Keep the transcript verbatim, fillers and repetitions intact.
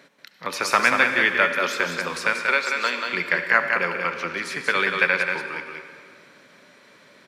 El cessament d'activitats docents dels centres no implica cap greu perjudici per a l'interès públic.